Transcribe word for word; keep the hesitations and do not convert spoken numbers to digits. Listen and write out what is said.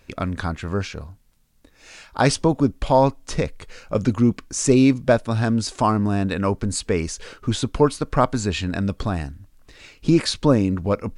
uncontroversial. I spoke with Paul Tick of the group Save Bethlehem's Farmland and Open Space, who supports the proposition and the plan. He explained what